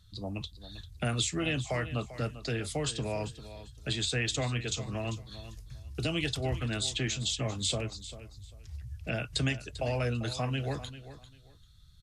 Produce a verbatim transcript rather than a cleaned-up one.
at the moment. And it's really important that, that uh, first of all, as you say, Stormont gets up and running, but then we get to work on the institutions north and south uh, to make the all-island economy work.